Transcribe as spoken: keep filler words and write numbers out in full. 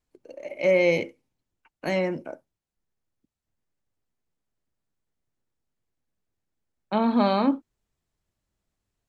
É, é, aham.